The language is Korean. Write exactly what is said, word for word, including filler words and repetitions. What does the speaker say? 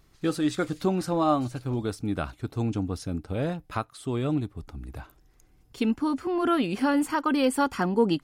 이어서 이 시각 교통 상황 살펴보겠습니다. 교통정보센터의 박소영 리포터입니다. 김포 풍무로 유현 사거리에서 당곡